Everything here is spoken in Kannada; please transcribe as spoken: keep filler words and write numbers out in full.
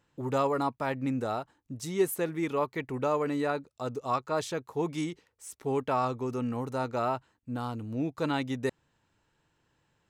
ಉಡಾವಣಾ ಪ್ಯಾಡ್ನಿಂದ ಜಿ.ಎಸ್.ಎಲ್.ವಿ. ರಾಕೆಟ್ ಉಡಾವಣೆಯಾಗ್ ಅದ್ ಆಕಾಶಕ್ ಹೋಗಿ ಸ್ಫೋಟ ಆಗೋದನ್ ನೋಡ್ದಾಗ ನಾನ್ ಮೂಕನಾಗಿದ್ದೆ.